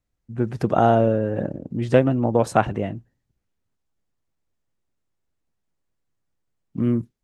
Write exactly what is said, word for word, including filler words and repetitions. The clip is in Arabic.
ب- بتبقى مش دايما الموضوع سهل يعني. امم